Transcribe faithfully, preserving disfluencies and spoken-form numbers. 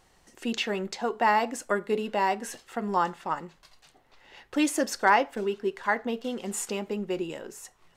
featuring tote bags or goodie bags from Lawn Fawn. Please subscribe for weekly card making and stamping videos.